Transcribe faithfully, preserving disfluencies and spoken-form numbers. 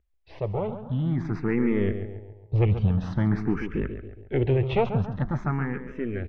с собой и со своими зрителями, со своими слушателями. И вот эта честность — это самое сильное.